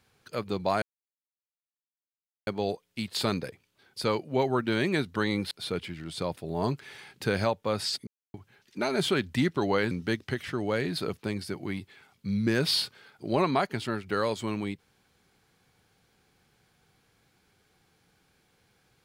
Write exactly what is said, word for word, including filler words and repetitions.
of the Bible each Sunday. So what we're doing is bringing such as yourself along to help us, not necessarily deeper ways and big picture ways of things that we miss. One of my concerns, Daryl, is when we